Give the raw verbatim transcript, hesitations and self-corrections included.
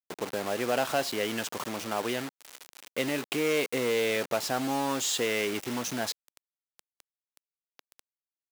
Puerto de Madrid-Barajas, y ahí nos cogimos un avión en el que eh, pasamos, eh, hicimos unas